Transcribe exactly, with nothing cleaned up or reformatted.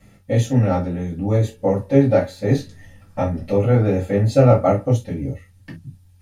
És una de les dues portes d'accés amb torre de defensa a la part posterior.